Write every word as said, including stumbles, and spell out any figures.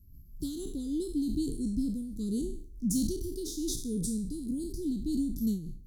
তার পল্লব লিপির উদ্ভাবন করেন, যেটি থেকে শেষ পর্যন্ত গ্রন্থলিপি রূপ নেয়।